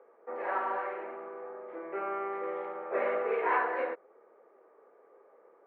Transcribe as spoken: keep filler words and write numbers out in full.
Darling, when we have to